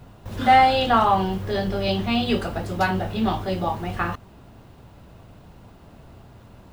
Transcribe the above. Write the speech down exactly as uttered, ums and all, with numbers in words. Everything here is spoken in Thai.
ได้ลองเตือนตัวเองให้อยู่กับปัจจุบันแบบที่หมอเคยบอกไหมคะ